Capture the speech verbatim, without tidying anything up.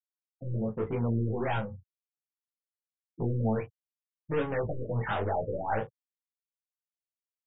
โอ้โหแต่ที่มันมีทุกอย่างรู้หมดเรื่องนั้นก็เป็นข่าวใหญ่ไปแล้ว